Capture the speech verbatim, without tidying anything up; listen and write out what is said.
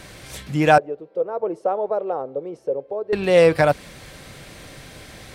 di Radio Tutto Napoli. Stavamo parlando, mister, un po' delle caratteristiche